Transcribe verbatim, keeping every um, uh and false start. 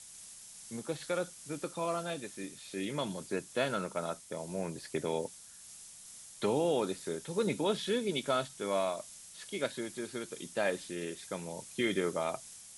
昔からずっと変わらないですし、今も絶対なのかなって思うんですけど、どうです特にご祝儀に関しては、士気が集中すると痛いし、しかも給料が